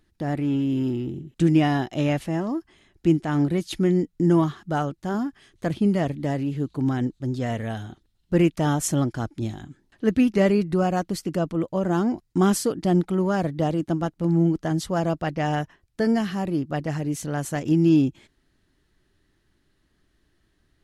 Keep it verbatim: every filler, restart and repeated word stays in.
Dari dunia A F L, bintang Richmond Noah Balta terhindar dari hukuman penjara. Berita selengkapnya. Lebih dari dua ratus tiga puluh orang masuk dan keluar dari tempat pemungutan suara pada tengah hari pada hari Selasa ini.